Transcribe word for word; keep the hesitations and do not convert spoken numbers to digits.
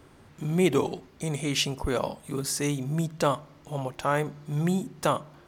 Middle in Haitian Creole, you will say mi-temps. One more time, mi-temps.